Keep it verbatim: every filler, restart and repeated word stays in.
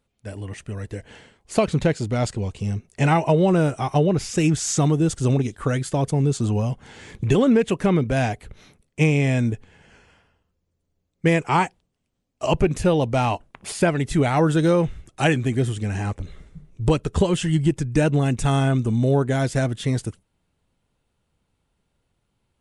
that little spiel right there. Let's talk some Texas basketball, Cam. And I, I want to I want to save some of this because I want to get Craig's thoughts on this as well. Dillon Mitchell coming back, and man, I up until about seventy-two hours ago, I didn't think this was going to happen. But the closer you get to deadline time, the more guys have a chance to